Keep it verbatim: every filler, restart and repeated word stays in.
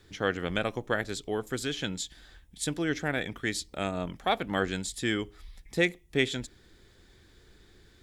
in charge of a medical practice, or physicians simply are trying to increase um, profit margins to take patients